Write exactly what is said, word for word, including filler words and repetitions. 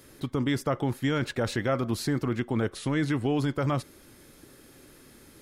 Tu também está confiante que a chegada do Centro de Conexões de Voos Internacionais